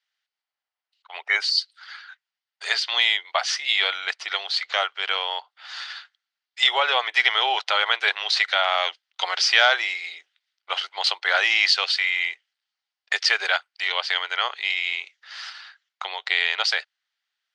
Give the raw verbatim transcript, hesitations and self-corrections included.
Como que es, es muy vacío el estilo musical, pero igual debo admitir que me gusta. Obviamente es música comercial y los ritmos son pegadizos y etcétera, digo básicamente, ¿no? Y como que, no sé,